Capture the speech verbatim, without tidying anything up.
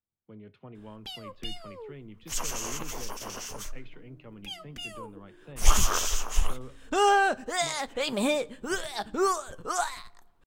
when you're twenty-one, twenty-two, twenty-three, and you've just got a little bit of, of extra income and you think you're doing the right thing. So, I'm hit.